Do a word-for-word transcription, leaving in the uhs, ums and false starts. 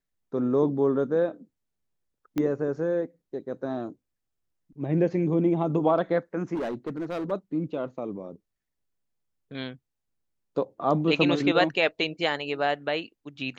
तो लोग बोल रहे थे कि ऐसे ऐसे क्या कहते हैं, महेंद्र सिंह धोनी यहाँ दोबारा कैप्टनसी आई कितने साल बाद, तीन चार साल बाद। हम्म तो अब लेकिन समझ उसके लो। बाद कैप्टेंसी आने के बाद भाई वो जीत